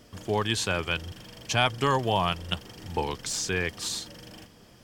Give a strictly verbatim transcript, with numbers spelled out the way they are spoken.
forty-seven, Chapter one, Book six.